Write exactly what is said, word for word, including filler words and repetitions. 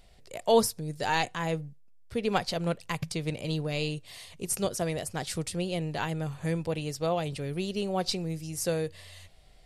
all smooth. I, I pretty much am not active in any way. It's not something that's natural to me, and I'm a homebody as well. I enjoy reading, watching movies. So